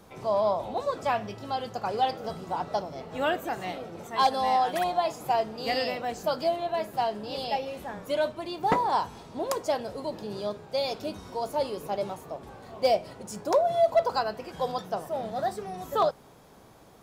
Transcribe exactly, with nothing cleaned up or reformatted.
こうももちゃんで決まるとか言われた時があったのね。言われてたね。あの霊媒師さんに、ギャル霊媒師そうギャル霊媒師さんにゼロプリはももちゃんの動きによって結構左右されますと。でうちどういうことかなって結構思ってたの。そう私も思ってた。そう